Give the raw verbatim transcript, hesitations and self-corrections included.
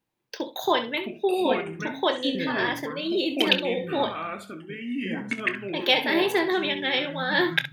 ทุกคนแม่งทุกพูคด นแทุม่กงคนนินพูทาฉันด ได้ทุกยิน คนนฉันริู้นหมทาด ฉันได้ยิน ฉันรูแต่้แกจะหมให้ด ฉันทำยังไงวะ?